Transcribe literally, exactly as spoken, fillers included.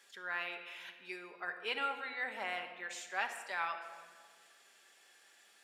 right? You are in over your head, you're stressed out.